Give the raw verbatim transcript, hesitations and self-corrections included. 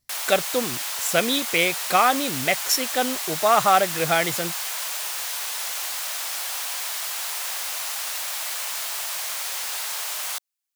कर्तुं समीपे कानि मेक्सिकन्-उपाहारगृहाणि सन्ति?